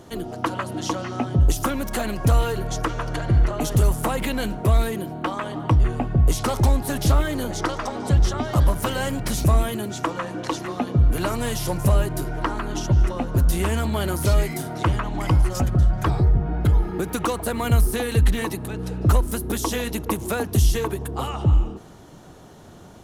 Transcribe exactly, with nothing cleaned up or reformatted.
Ich will mit keinem teilen. Ich steh auf eigenen Beinen. Ich lach und zähl Scheine, aber will endlich weinen. Wie lange ich schon fighte, mit dir an meiner Seite. Bitte Gott sei meiner Seele gnädig. Kopf ist beschädigt, die Welt ist schäbig.